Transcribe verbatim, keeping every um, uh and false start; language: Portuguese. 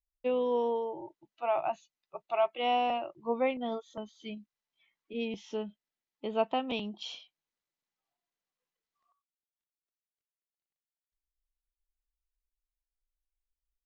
o, o pró- a, a própria governança, assim. Isso, exatamente.